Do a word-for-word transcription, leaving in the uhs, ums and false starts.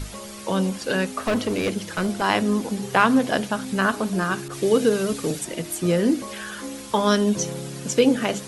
und äh, kontinuierlich dranbleiben und damit einfach nach und nach große Wirkung zu erzielen. Und deswegen heißt